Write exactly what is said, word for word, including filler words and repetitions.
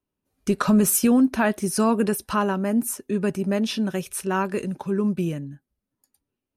Die Kommission teilt die Sorge des Parlaments über die Menschenrechtslage in Kolumbien.